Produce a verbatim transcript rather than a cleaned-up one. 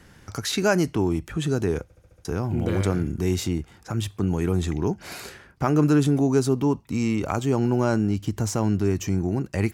각 시간이 또 표시가 되어 있어요. 뭐 네. 오전 네 시 삼십 분 뭐 이런 식으로. 방금 들으신 곡에서도 이 아주 영롱한 이 기타 사운드의 주인공은 에릭